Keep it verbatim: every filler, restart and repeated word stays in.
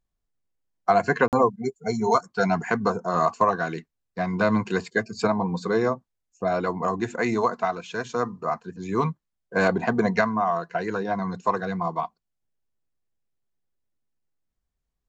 على فكرة ده لو جه في أي وقت أنا بحب أ- أتفرج عليه. يعني ده من كلاسيكيات السينما المصرية. فلو لو جه في أي وقت على الشاشة ب- على التلفزيون، آه، بنحب نتجمع كعيلة يعني ونتفرج عليه مع بعض.